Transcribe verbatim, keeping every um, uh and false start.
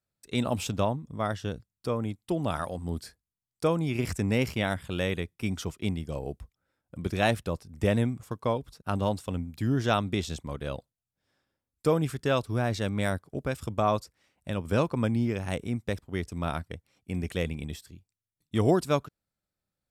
in Amsterdam, waar ze Tony Tonnaar ontmoet. Tony richtte negen jaar geleden Kings of Indigo op. Een bedrijf dat denim verkoopt aan de hand van een duurzaam businessmodel. Tony vertelt hoe hij zijn merk op heeft gebouwd en op welke manieren hij impact probeert te maken in de kledingindustrie. Je hoort welke